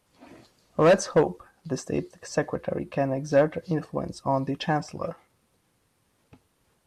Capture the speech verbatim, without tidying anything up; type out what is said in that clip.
Let's hope the State Secretary can exert influence on the Chancellor.